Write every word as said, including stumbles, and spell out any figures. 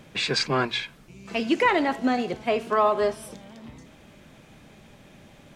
It's just lunch. Hey, you got enough money to pay for all this?